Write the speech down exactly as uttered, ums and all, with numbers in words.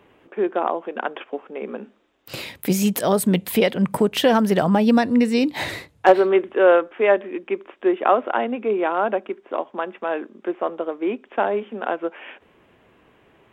Pilger auch in Anspruch nehmen. Wie sieht's aus mit Pferd und Kutsche? Haben Sie da auch mal jemanden gesehen? Also mit äh, Pferd gibt es durchaus einige, ja. Da gibt es auch manchmal besondere Wegzeichen. Also